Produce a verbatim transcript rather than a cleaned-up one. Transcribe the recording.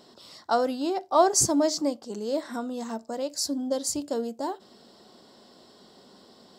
और ये और समझने के लिए हम यहाँ पर एक सुंदर सी कविता